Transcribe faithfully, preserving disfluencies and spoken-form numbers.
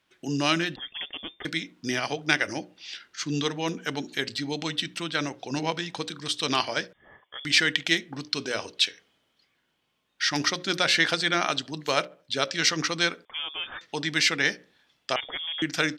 উন্নয়নের নেওয়া হোক না কেন সুন্দরবন এবং এর জীববৈচিত্র্য যেন কোনোভাবেই ক্ষতিগ্রস্ত না হয় বিষয়টিকে গুরুত্ব দেওয়া হচ্ছে। সংসদ নেতা শেখ হাসিনা আজ বুধবার জাতীয় সংসদের অধিবেশনে তার নির্ধারিত